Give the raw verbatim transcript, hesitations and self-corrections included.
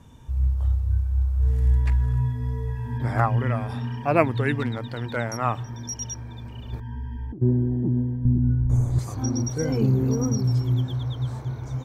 なんや俺らアダムとイブになったみたいやな。さんぜんよんじゅう